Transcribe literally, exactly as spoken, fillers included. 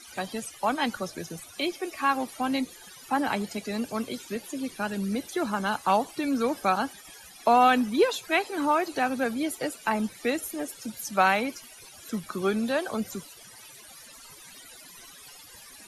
erfolgreiches Online-Kursbusiness. Ich bin Caro von den Funnel-Architektinnen und ich sitze hier gerade mit Johanna auf dem Sofa. Und wir sprechen heute darüber, wie es ist, ein Business zu zweit zu gründen und zu